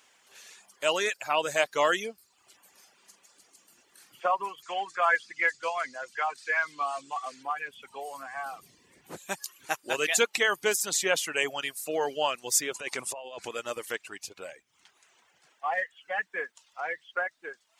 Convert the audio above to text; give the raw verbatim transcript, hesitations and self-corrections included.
Elliot, how the heck are you? Tell those gold guys to get going. I've got them uh, minus a goal and a half. Well, they took care of business yesterday, winning four one. We'll see if they can follow up with another victory today. I expect it. I expect it.